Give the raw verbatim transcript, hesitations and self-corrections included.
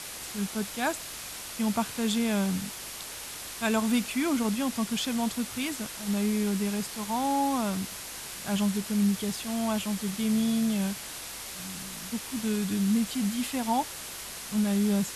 ce podcast, qui ont partagé euh, leur vécu aujourd'hui en tant que chef d'entreprise. On a eu des restaurants, euh, agences de communication, agences de gaming, euh, beaucoup de, de métiers différents. On a eu euh,